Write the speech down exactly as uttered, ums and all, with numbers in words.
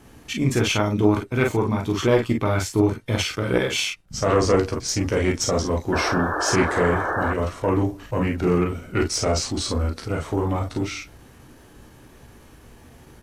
Since Sándor, református lelkipásztor, Esperes. Szárazajta szinte hétszáz lakosú székely magyar falu, amiből ötszázhuszonöt református.